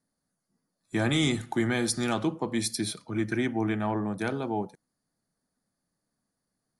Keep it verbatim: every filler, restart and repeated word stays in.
Ja nii, kui mees nina tuppa pistis, oli triibuline olnud jälle voodil.